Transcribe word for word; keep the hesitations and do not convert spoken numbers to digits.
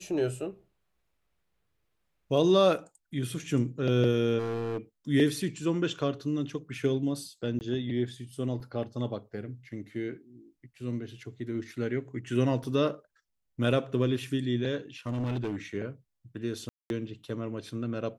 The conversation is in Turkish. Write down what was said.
düşünüyorsun? Valla Yusuf'cum eee U F C üç yüz on beş kartından çok bir şey olmaz. Bence U F C üç yüz on altı kartına bak derim. Çünkü üç yüz on beşte çok iyi dövüşçüler yok. üç yüz on altıda Merab Dvalishvili ile Shawn O'Malley dövüşüyor. Biliyorsun bir önceki kemer maçında Merab